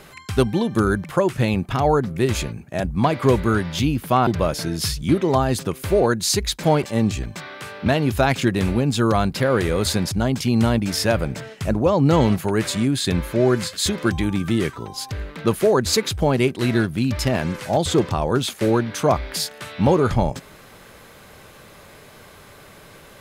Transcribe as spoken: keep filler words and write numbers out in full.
The Bluebird propane-powered Vision and Microbird G five buses utilize the Ford six-point engine. Manufactured in Windsor, Ontario since nineteen ninety-seven and well known for its use in Ford's Super Duty vehicles, the Ford six point eight liter V ten also powers Ford trucks, motorhome,